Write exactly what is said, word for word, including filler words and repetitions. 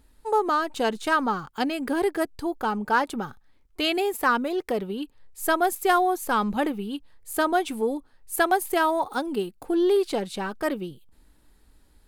કુટુંબમાં, ચર્ચામાં અને ઘરગથ્થુ કામકાજમાં તેને સામેલ કરવી, સમસ્યાઓ સાંભળવી, સમજવું, સમસ્યાઓ અંગે ખુલ્લી ચર્ચા કરવી.